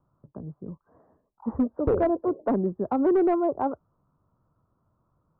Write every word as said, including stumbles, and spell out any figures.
ったんですよ。そこから取ったんです。飴の名前、あ、